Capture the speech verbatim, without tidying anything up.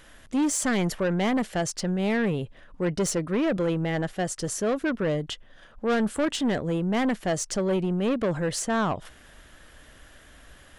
These signs were manifest to Mary, were disagreeably manifest to Silverbridge, were unfortunately manifest to Lady Mabel herself.